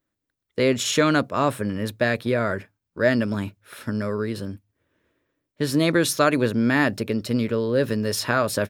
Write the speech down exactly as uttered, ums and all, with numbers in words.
They had shown up often in his backyard, randomly, for no reason. His neighbors thought he was mad to continue to live in this house after